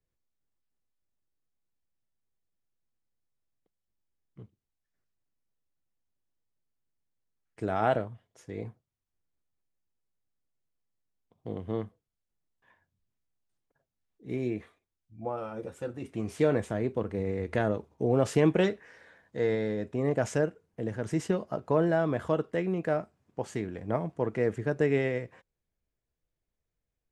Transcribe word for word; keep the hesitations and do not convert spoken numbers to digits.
Claro, sí. Ujú. Y bueno, hay que hacer distinciones ahí porque, claro, uno siempre eh, tiene que hacer el ejercicio a- con la mejor técnica posible, ¿no? Porque fíjate que